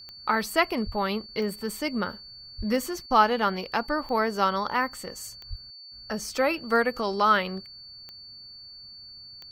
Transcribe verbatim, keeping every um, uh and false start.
Our second point is the sigma. This is plotted on the upper horizontal axis. A straight vertical line